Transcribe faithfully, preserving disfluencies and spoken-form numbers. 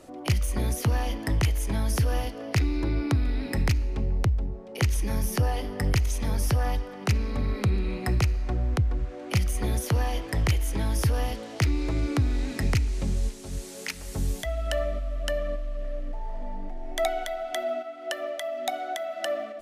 It's no sweat, it's no sweat, mm. It's no sweat, it's no sweat, mm. It's no sweat, it's no sweat, mm.